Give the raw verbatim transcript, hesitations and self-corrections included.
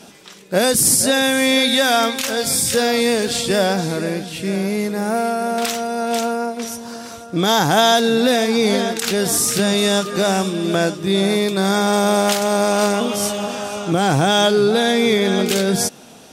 السويقام السي الشهر كيناس مهلين السيقام مديناس مهلين